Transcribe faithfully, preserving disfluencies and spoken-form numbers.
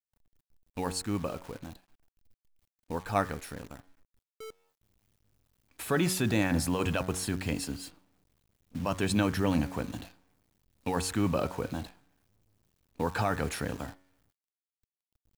or scuba equipment, or cargo trailer. Freddy's sedan is loaded up with suitcases, but there's no drilling equipment, or scuba equipment, or cargo trailer.